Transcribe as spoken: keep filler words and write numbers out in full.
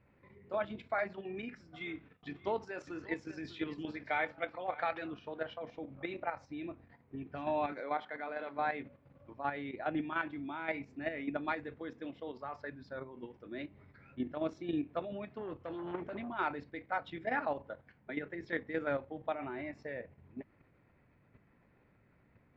Então a gente faz um mix de, de todos esses, esses estilos musicais para colocar dentro do show, deixar o show bem para cima. Então eu acho que a galera vai, vai animar demais, né? Ainda mais depois de ter um showzaço aí do Sérgio Rodolfo também. Então assim, estamos muito, tamo muito animados, a expectativa é alta. Mas eu tenho certeza, o povo paranaense é...